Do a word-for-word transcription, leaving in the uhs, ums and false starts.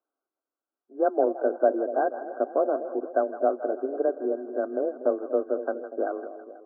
Hi ha moltes varietats que poden portar uns altres ingredients a més dels dos essencials.